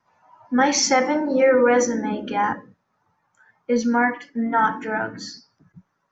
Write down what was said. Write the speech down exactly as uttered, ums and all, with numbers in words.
My seven-year resume gap is marked "not drugs".